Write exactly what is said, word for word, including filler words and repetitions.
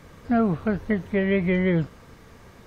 उपस्थित केले गेले.